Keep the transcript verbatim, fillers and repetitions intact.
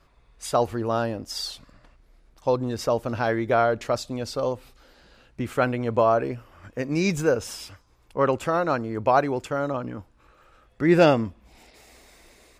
self-reliance, holding yourself in high regard, trusting yourself, befriending your body. It needs this, or it'll turn on you. Your body will turn on you. Breathe in.